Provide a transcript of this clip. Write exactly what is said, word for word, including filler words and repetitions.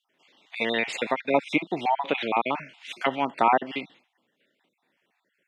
É, você vai dar cinco voltas lá, fica à vontade.